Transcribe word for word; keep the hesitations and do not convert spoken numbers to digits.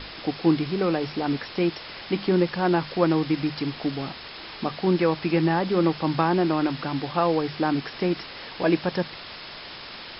Kundi hilo la Islamic State likionekana kuwa na udhibiti mkubwa. Makundi ya wapiganaji wanaopambana na wanamgambo hao wa Islamic State walipata